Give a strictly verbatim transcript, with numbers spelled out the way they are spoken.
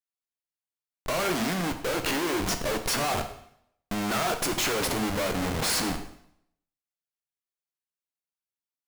Our youth, our kids are taught not to trust anybody in a suit.